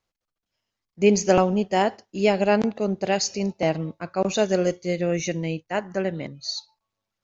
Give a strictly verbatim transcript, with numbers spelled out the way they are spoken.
Dins de la unitat hi ha gran contrast intern, a causa de l'heterogeneïtat d'elements.